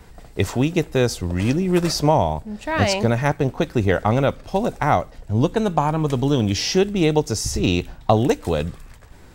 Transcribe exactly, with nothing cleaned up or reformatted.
If we get this really, really small, it's going to happen quickly here. I'm going to pull it out and look in the bottom of the balloon. You should be able to see a liquid